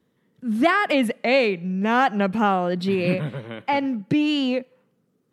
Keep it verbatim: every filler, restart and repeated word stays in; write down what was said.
that is A, not an apology, and B,